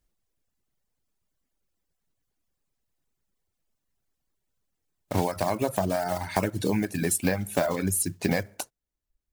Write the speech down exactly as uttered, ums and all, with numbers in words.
هو اتعرف على حركة أمة الإسلام في أوائل الستينات.